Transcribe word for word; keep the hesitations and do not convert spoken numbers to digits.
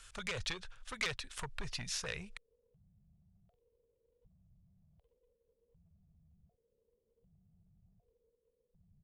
Forget it, forget it, for pity's sake.